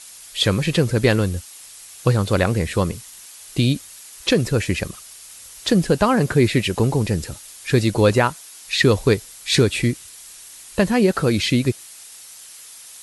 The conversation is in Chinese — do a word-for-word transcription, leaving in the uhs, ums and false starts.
什么是政策辩论呢？我想做两点说明。第一，政策是什么？政策当然可以是指公共政策，涉及国家、社会、社区，但它也可以是一个